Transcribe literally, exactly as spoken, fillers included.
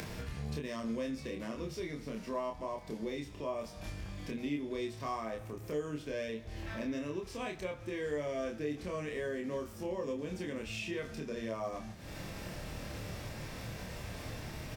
today on Wednesday. Now it looks like it's going to drop off to waist plus to knee to waist high for Thursday, and then it looks like up there uh, Daytona area, North Florida, the winds are going to shift to the uh,